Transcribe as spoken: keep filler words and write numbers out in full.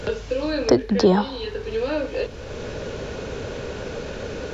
ты где